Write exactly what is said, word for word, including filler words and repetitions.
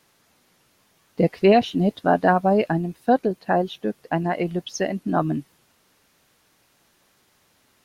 Der Querschnitt war dabei einem Viertelteilstück einer Ellipse entnommen.